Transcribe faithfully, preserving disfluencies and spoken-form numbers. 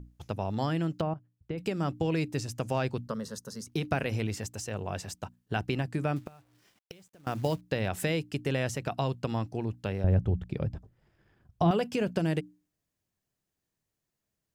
johtavaa mainontaa, tekemään poliittisesta vaikuttamisesta, siis epärehellisestä sellaisesta, läpinäkyvämpää, estämään botteja ja feikkitilejä sekä auttamaan kuluttajia ja tutkijoita. Allekirjoittaneiden